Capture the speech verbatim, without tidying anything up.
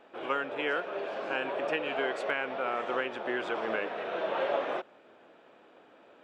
learned here and continue to expand uh, the range of beers that we make.